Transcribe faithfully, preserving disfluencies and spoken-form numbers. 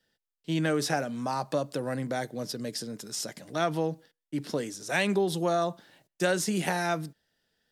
He knows how to mop up the running back once it makes it into the second level. He plays his angles well. Does he have